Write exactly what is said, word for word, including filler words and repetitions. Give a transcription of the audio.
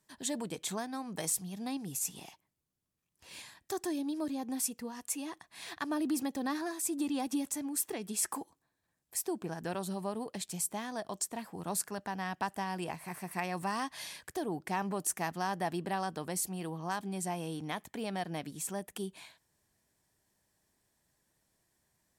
že bude členom vesmírnej misie. Toto je mimoriadna situácia a mali by sme to nahlásiť riadiacemu stredisku. Vstúpila do rozhovoru ešte stále od strachu rozklepaná Patália Chachachajová, ktorú kambodská vláda vybrala do vesmíru hlavne za jej nadpriemerné výsledky